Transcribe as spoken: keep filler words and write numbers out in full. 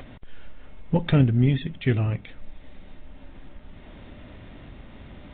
What kind of music do you like?